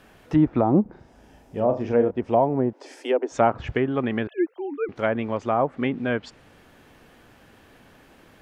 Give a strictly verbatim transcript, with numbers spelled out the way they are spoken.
Relativ lang? Ja, es ist relativ lang mit vier bis sechs Spielern. Im Training, was läuft, mitnehmen.